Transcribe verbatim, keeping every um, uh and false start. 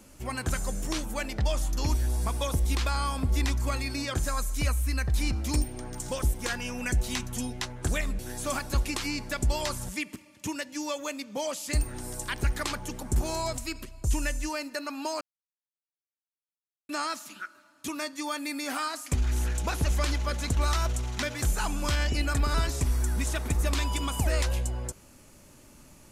Wanataka prove when ni boss dude. Maboss kibao mjini kualilia utawasikia sina kitu. Boss gani una kitu? Wem, so hata ukijiita boss vipi tunajua we ni boshen. Hata kama tuko poa vipi tunajua enda na motion. Nothing, tunajua nini hustle. Basi fanyi party club, maybe somewhere in a marsh. Nishapitia mengi maseki